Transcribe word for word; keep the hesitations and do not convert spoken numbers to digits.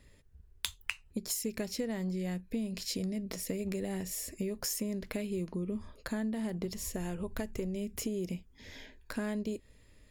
Ekisiika ky'erangi ya pinki kiine edirisa y'egiraasi ey'okusindika ahaiguru kandi aha dirisa hariho kateni etiire kandi